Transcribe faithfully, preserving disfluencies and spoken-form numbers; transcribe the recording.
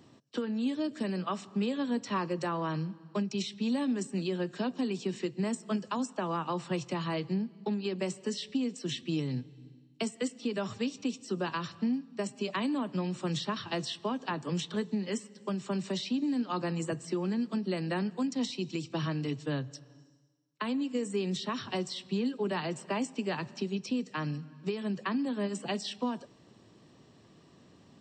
Turniere können oft mehrere Tage dauern, und die Spieler müssen ihre körperliche Fitness und Ausdauer aufrechterhalten, um ihr bestes Spiel zu spielen. Es ist jedoch wichtig zu beachten, dass die Einordnung von Schach als Sportart umstritten ist und von verschiedenen Organisationen und Ländern unterschiedlich behandelt wird. Einige sehen Schach als Spiel oder als geistige Aktivität an, während andere es als Sport